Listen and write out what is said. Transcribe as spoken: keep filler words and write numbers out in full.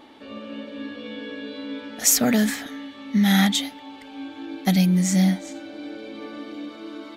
a sort of magic that exists